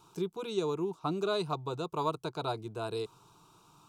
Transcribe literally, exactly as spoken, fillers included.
ತ್ರಿಪುರಿಯವರು ಹಂಗ್ರಾಯ್ ಹಬ್ಬದ ಪ್ರವರ್ತಕರಾಗಿದ್ದಾರೆ.